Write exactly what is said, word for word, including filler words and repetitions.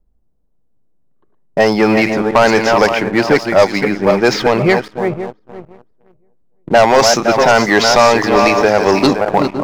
And you'll need to find its electric music. I'll be using this one here. Now most of the time your songs will need to have a loop point.